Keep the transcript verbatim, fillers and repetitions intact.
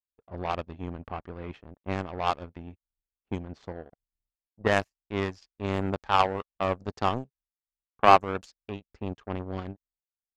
a lot of the human population and a lot of the human soul. Death is in the power of the tongue. Proverbs eighteen twenty-one.